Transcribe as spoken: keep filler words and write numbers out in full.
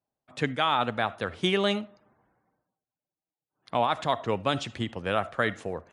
to God about their healing. Oh, I've talked to a bunch of people that I've prayed for,